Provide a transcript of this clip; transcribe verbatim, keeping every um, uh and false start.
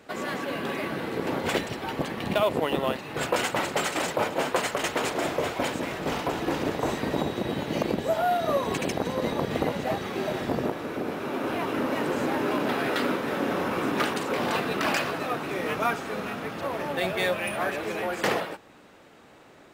California line. Thank you.